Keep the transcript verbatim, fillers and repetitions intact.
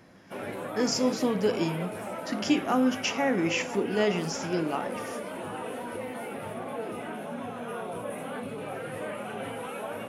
It's also the aim to keep our cherished food legacy alive.